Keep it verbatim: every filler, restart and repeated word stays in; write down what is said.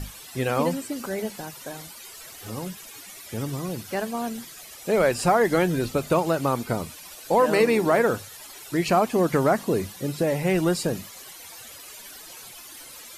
You know? He doesn't seem great at that, though. Well, get him on. Get him on. Anyway, sorry you're going through this, but don't let Mom come. Or no. maybe write her. Reach out to her directly and say, hey, listen.